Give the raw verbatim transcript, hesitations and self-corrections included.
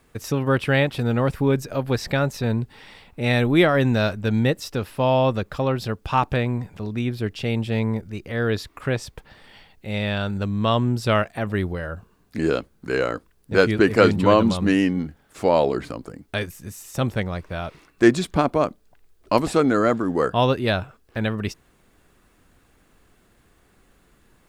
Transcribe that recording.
at Silver Birch Ranch in the Northwoods of Wisconsin. And we are in the, the midst of fall. The colors are popping. The leaves are changing. The air is crisp. And the mums are everywhere. Yeah, they are. If That's you, because mums, mums mean fall or something. It's, it's something like that. They just pop up. All of a sudden, they're everywhere. All the, Yeah, and everybody's